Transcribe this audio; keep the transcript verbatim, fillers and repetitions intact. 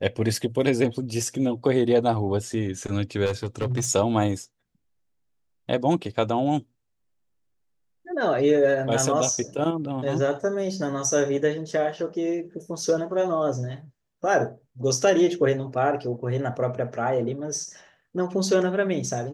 É por isso que, por exemplo, disse que não correria na rua se, se não tivesse outra opção, mas é bom que cada um Não, e eh, vai na se nossa, adaptando. Aham. exatamente, na nossa vida a gente acha o que, que funciona para nós, né? Claro, gostaria de correr num parque ou correr na própria praia ali, mas não funciona para mim, sabe?